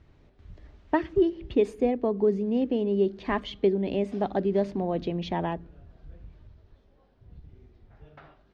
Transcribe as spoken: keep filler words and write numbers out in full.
وقتی یک هیپستر با گزینه بین یک کفش بدون اسم و آدیداس مواجه می شود.